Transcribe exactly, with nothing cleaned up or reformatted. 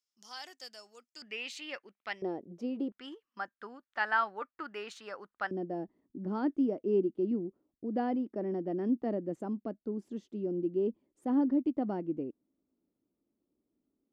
ಭಾರತದ ಒಟ್ಟು ದೇಶೀಯ ಉತ್ಪನ್ನ ಜಿಡಿಪಿ ಮತ್ತು ತಲಾ ಒಟ್ಟು ದೇಶೀಯ ಉತ್ಪನ್ನದ ಘಾತಿಯ ಏರಿಕೆಯು ಉದಾರೀಕರಣದ ನಂತರದ ಸಂಪತ್ತು ಸೃಷ್ಟಿಯೊಂದಿಗೆ ಸಹಘಟಿತವಾಗಿದೆ.